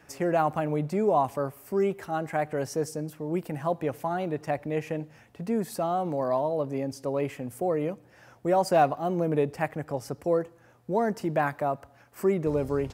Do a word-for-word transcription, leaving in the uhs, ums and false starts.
Here at Alpine, we do offer free contractor assistance where we can help you find a technician to do some or all of the installation for you. We also have unlimited technical support, warranty backup, free delivery,